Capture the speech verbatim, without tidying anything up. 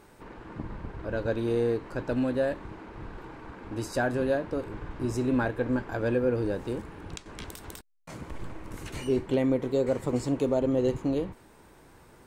और अगर ये ख़त्म हो जाए, डिस्चार्ज हो जाए, तो इजीली मार्केट में अवेलेबल हो जाती है। रिक्लाइम मीटर के अगर फंक्शन के बारे में देखेंगे